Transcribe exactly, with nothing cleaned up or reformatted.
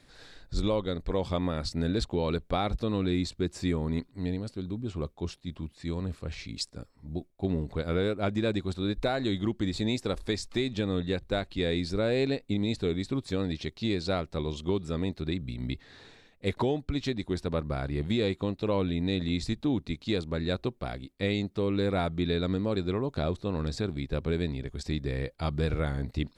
Slogan pro Hamas nelle scuole, partono le ispezioni. Mi è rimasto il dubbio sulla Costituzione fascista. Buh, comunque, al di là di questo dettaglio, i gruppi di sinistra festeggiano gli attacchi a Israele. Il ministro dell'istruzione dice: chi esalta lo sgozzamento dei bimbi è complice di questa barbarie. Via i controlli negli istituti, chi ha sbagliato paghi. È intollerabile. La memoria dell'Olocausto non è servita a prevenire queste idee aberranti.